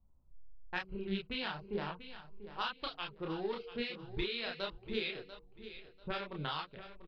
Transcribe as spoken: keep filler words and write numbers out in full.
एथलीटें आसिया अत आक्रोश से बेअदब खेल शर्मनाक है।